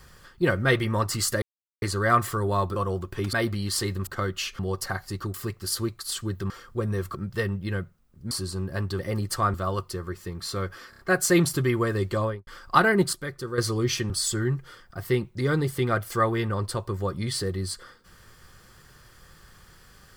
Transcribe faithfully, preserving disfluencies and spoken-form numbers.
you know, maybe Monty stays around for a while, but not all the pieces. Maybe you see them coach more tactical, flick the switch with them when they've got, then, you know, misses and, and any time developed everything. So that seems to be where they're going. I don't expect a resolution soon. I think the only thing I'd throw in on top of what you said is